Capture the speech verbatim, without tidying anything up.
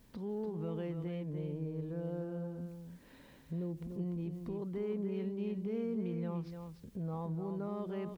trouverai des mille, nous, ni pour des mille, ni des millions, non, vous n'aurez